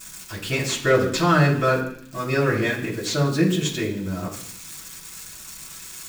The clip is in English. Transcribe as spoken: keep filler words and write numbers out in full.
I can't spare the time, but on the other hand, if it sounds interesting enough,